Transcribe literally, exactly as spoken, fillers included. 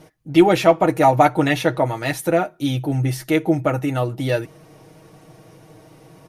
Diu això perquè el va conèixer com a mestre i hi convisqué compartint el dia a dia.